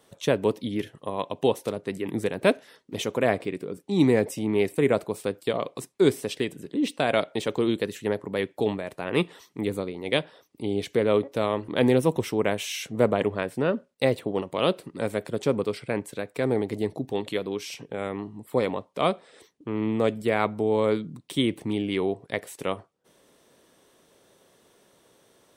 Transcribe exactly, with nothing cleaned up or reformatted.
A chatbot ír a, a poszt alatt egy ilyen üzenetet, és akkor elkéri tőle az e-mail címét, feliratkoztatja az összes létező listára, és akkor őket is ugye megpróbáljuk konvertálni, ugye ez a lényege. És például itt a, ennél az okosórás webáruháznál egy hónap alatt ezekkel a chatbotos rendszerekkel, meg még egy ilyen kuponkiadós um, folyamattal nagyjából két millió extra